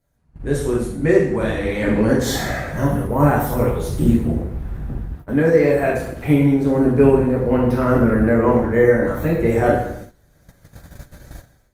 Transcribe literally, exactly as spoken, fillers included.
This was Midway Ambulance. I don't know why I thought it was Eagle. I know they had had some paintings on the building at one time that are no longer there, and I think they had